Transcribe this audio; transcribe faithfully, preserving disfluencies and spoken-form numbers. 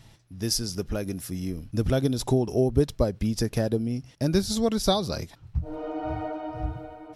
this is the plugin for you. The plugin is called Orbit by Beat Academy, and this is what it sounds like.